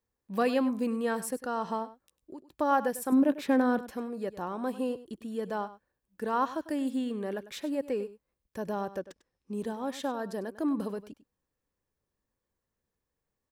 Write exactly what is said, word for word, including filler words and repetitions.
वयं विन्यासकाः उत्पादसंरक्षणार्थं यतामहे इति यदा ग्राहकैः न लक्ष्यते तदा तत् निराशाजनकं भवति।